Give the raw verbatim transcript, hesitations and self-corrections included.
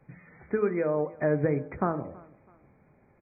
studio as a tunnel.